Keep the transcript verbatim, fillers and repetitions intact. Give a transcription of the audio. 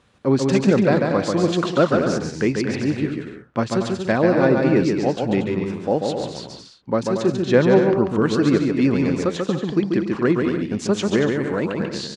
I was, I was taken aback by so much cleverness and base behavior, by such valid ideas alternating with false ones, by such a general perversity of feeling and such complete depravity and such rare frankness.